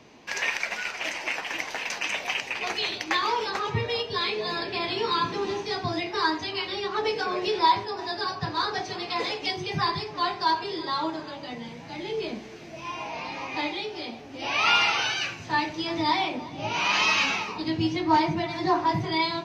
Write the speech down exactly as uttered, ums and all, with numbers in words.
Okay, now यहाँ पे मैं एक लाइन कह रही हूँ, आपने मुझे इसके अपोजिट में आंसर कहना है। यहाँ पे कहूँगी लाइफ का मतलब तो आप तमाम बच्चों ने कहना है कि इसके साथ एक वर्ड काफी लाउड होकर करना है। कर लेंगे? कर लेंगे? स्टार्ट किया जाए? ये जो पीछे बॉयज बैठे हैं जो हंस रहे हैं